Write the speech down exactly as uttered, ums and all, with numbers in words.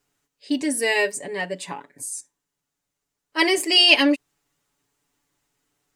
He deserves another chance. Honestly, I'm